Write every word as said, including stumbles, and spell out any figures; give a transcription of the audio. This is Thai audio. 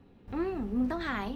อืมมึงต้องหาย